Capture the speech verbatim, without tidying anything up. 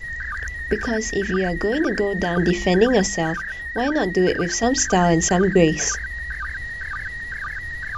Because if you are going to go down defending yourself, why not do it with some style and some grace?